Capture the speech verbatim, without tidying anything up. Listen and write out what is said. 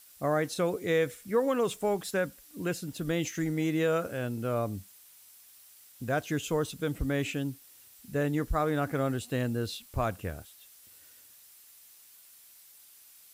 All right. So if you're one of those folks that listen to mainstream media and um, that's your source of information, then you're probably not going to understand this podcast.